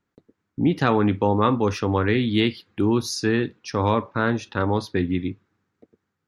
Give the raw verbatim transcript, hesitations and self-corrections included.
می توانی با من با شماره یک، دو، سه، چهار، پنج تماس بگیری؟